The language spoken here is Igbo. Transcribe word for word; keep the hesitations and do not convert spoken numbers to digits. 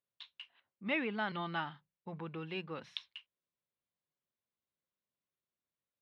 Maryland nọ na obodo Lagos.